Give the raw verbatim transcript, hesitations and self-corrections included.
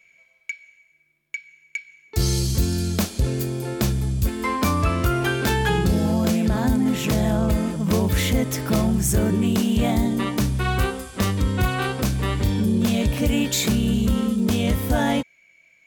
Môj manžel vo všetkom vzorný je, nekričí, nefaj.